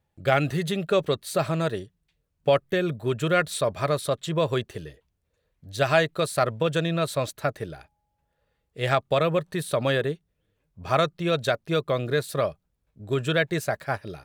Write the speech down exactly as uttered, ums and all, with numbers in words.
ଗାନ୍ଧୀଜୀଙ୍କ ପ୍ରୋତ୍ସାହନରେ ପଟେଲ୍ ଗୁଜରାଟ ସଭାର ସଚିବ ହୋଇଥିଲେ, ଯାହା ଏକ ସାର୍ବଜନୀନ ସଂସ୍ଥା ଥିଲା । ଏହା ପରବର୍ତ୍ତୀ ସମୟରେ ଭାରତୀୟ ଜାତୀୟ କଂଗ୍ରେସର ଗୁଜରାଟୀ ଶାଖା ହେଲା ।